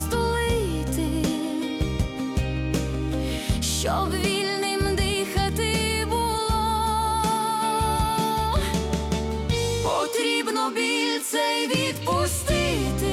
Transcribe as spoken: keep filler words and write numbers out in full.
столити, щоб вільним дихати було. Потрібно біль цей відпустити.